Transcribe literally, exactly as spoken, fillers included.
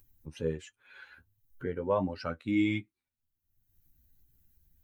Entonces, pero vamos, aquí